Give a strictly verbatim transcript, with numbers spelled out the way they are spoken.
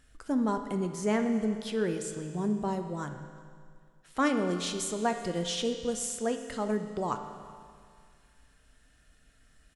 picked them up and examined them curiously one by one. Finally, she selected a shapeless slate-colored block.